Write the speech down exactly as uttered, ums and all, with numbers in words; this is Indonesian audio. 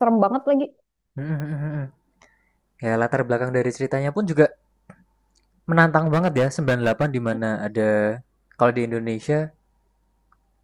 serem banget lagi. Hmm, hmm, hmm. Ya latar belakang dari ceritanya pun juga menantang banget ya. Sembilan puluh delapan di mana ada, kalau di Indonesia